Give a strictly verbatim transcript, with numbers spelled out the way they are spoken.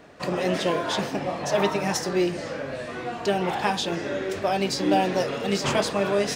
I'm in church, so everything has to be done with passion. But I need to learn that I need to trust my voice.